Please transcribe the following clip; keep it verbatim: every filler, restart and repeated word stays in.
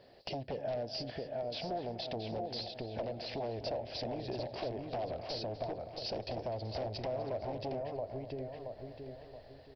Keep it as, keep it as small instalments and then fly it off. So use it as a credit balance. So put, say, two thousand pounds down like we do.